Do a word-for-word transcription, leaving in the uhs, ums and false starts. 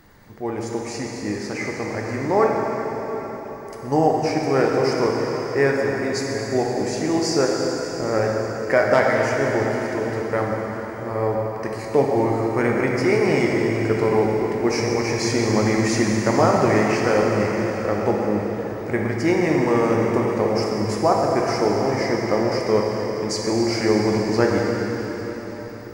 в поле Сток-Сити со счетом один ноль. Но учитывая то, что Эвертон, в принципе, неплохо усилился, э, да, конечно, не было каких-то прям э, таких топовых приобретений, которые очень-очень сильно могли усилить команду. Я не считаю их прям топовым приобретением, э, не только потому, что он бесплатно перешел, но еще и потому, что, в принципе, лучше его года позади.